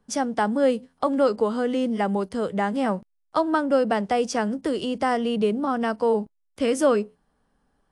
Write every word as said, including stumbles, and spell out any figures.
chín trăm tám mươi, ông nội của Herlin là một thợ đá nghèo. Ông mang đôi bàn tay trắng từ Italy đến Monaco. Thế rồi,